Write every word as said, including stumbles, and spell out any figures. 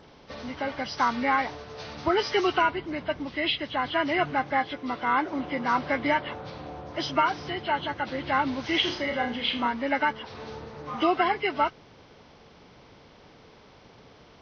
निकल कर सामने आया। पुलिस के मुताबिक मृतक मुकेश के चाचा ने अपना पैतृक मकान उनके नाम कर दिया था। इस बात से चाचा का बेटा मुकेश से रंजिश मानने लगा था। दोपहर के वक्त